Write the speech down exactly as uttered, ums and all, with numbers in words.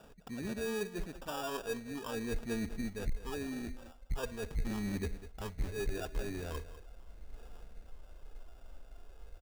You know this is Kyle, and you are listening to the free public feed of the